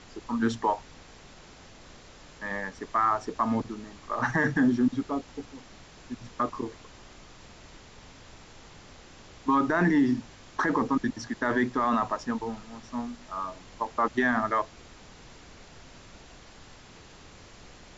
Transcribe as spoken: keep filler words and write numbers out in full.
c'est comme le sport. Mais ce n'est pas, c'est pas mon domaine, quoi. Je ne suis pas trop fort. Je ne suis pas trop fort. Bon, Dan, très content de discuter avec toi. On a passé un bon moment ensemble. Euh, porte-toi bien, alors.